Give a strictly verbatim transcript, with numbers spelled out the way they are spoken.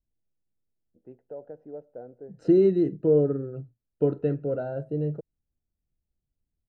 TikTok así bastante. Sí, di- por, por temporadas tienen